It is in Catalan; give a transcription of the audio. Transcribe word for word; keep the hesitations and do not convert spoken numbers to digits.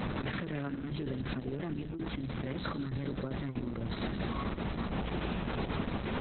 Només que reben una ajuda inferior a mil vuit-cents tres coma zero quatre euros.